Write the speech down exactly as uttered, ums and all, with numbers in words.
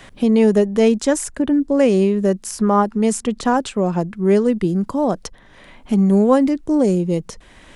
He knew that they just couldn't believe that smart Mister Totoro had really been caught, and no one did believe it.